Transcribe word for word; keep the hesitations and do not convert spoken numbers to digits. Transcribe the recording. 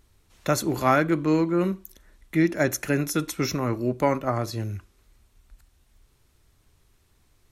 Das Uralgebirge gilt als Grenze zwischen Europa und Asien.